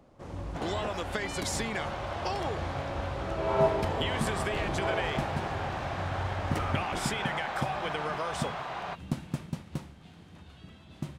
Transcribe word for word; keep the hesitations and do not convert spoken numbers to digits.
Blood on the face of Cena. Oh! Uses the edge of the knee. Oh, Cena got caught with the reversal.